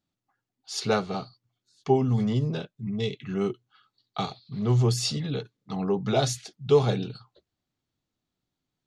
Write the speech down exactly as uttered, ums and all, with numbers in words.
Slava Polunin naît le à Novossile dans l'oblast d'Orel.